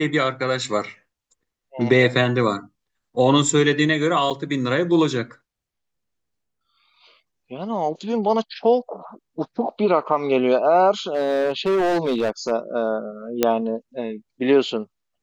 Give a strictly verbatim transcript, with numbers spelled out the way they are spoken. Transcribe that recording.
bir arkadaş var. Bir Hmm. beyefendi var. Onun söylediğine göre altı bin lirayı bulacak. Yani altı bin bana çok uçuk bir rakam geliyor. Eğer e, şey olmayacaksa e, yani e, biliyorsun.